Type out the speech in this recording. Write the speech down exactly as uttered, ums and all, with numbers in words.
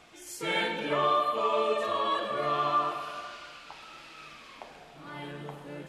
Send your foot on rough. I will